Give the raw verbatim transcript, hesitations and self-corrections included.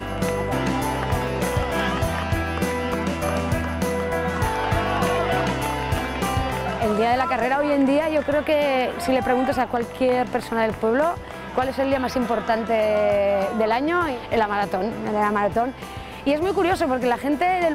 El día de la carrera hoy en día, yo creo que si le preguntas a cualquier persona del pueblo cuál es el día más importante del año, en la maratón, en la maratón. Y es muy curioso porque la gente del